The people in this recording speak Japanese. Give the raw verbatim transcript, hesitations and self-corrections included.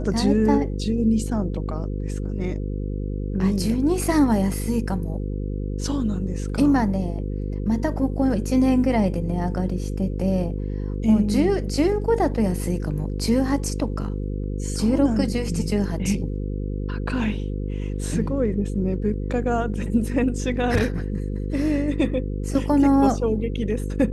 とじゅう、じゅうに、さんとかですかね。あ、じゅうに、さんは安いかも。そうなんですか。今ね、またここいちねんぐらいで値上がりしてて、もうじゅう、えー、じゅうごだと安いかも。じゅうはちとかじゅうろく、じゅうなな、じゅうはち。高い。すごいですね。物価が全然違う。そこの衝撃です。